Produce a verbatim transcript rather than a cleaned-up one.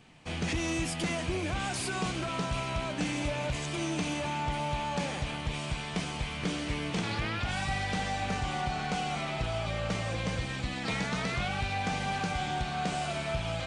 He's getting hustled by the F B I.